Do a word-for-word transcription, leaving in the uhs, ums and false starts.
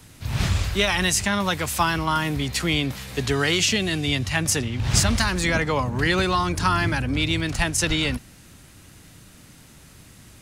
Yeah, and it's kind of like a fine line between the duration and the intensity. Sometimes you got to go a really long time at a medium intensity, and